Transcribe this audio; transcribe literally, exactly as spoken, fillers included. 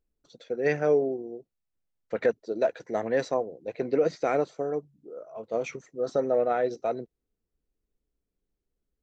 تتفاداها و... فكانت لا كانت العملية صعبة. لكن دلوقتي تعالى اتفرج، او تعالى شوف مثلا لو انا عايز اتعلم